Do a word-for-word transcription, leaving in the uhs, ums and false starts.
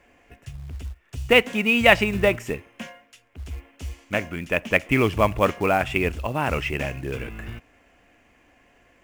Tedd ki díjas indexet! Megbüntettek tilosban parkolásért a városi rendőrök.